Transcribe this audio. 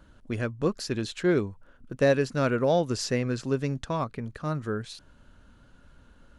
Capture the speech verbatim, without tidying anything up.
We have books, it is true, but that is not at all the same as living talk and converse.